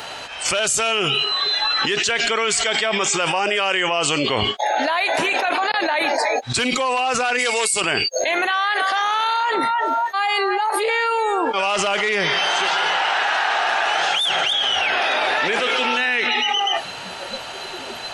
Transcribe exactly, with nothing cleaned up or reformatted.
फैसल, ये चेक करो इसका क्या मसला है। वहां नहीं आ रही आवाज उनको। लाइट ठीक कर दो ना, लाइट। जिनको आवाज आ रही है वो सुने। Imran Khan, I love you. आवाज आ गई है? नहीं तो तुमने